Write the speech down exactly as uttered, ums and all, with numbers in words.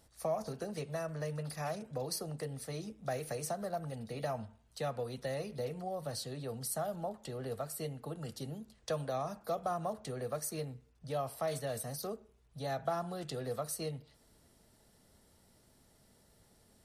Phó Thủ tướng Việt Nam Lê Minh Khái bổ sung kinh phí bảy phẩy sáu mươi lăm nghìn tỷ đồng cho Bộ Y tế để mua và sử dụng sáu mươi mốt triệu liều vaccine covid mười chín, trong đó có ba mươi mốt triệu liều vaccine do Pfizer sản xuất và ba mươi triệu liều vaccine